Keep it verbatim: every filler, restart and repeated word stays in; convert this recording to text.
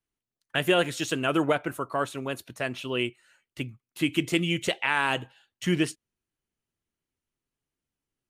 I feel like it's just another weapon for Carson Wentz potentially to, to continue to add to this